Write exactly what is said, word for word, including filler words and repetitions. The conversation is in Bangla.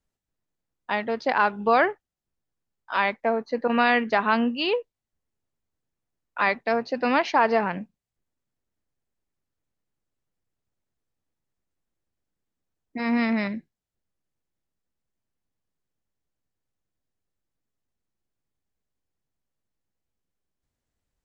আর এটা হচ্ছে আকবর, আর একটা হচ্ছে তোমার জাহাঙ্গীর, আর একটা হচ্ছে তোমার শাহজাহান। হুম হুম হুম।